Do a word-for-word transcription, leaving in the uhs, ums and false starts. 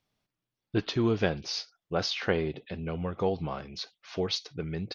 The two events, less trade and no more gold mines, forced the Mint